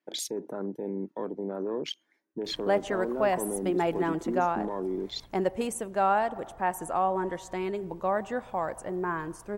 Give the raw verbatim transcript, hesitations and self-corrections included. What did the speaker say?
Let your requests be made known to God. And the peace of God, which passes all understanding, will guard your hearts and minds through